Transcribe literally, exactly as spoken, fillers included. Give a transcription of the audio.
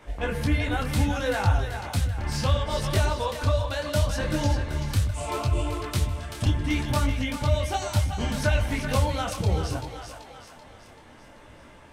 Perfino al funeral, sono schiavo come lo sei tu. Tutti quanti in posa, un selfie con la sposa.